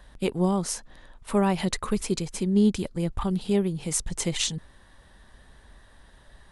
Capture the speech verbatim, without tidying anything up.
It was, for I had quitted it immediately upon hearing his petition.